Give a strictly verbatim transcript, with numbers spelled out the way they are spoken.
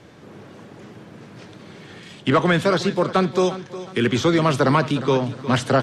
Y va a comenzar así, por tanto, el episodio más dramático, más trágico